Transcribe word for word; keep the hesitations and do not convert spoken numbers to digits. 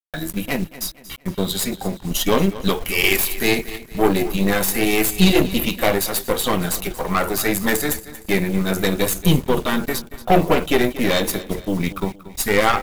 vigentes. Entonces, en conclusión, lo que este boletín hace es identificar esas personas que por más de seis meses tienen unas deudas importantes con cualquier entidad del sector público, sea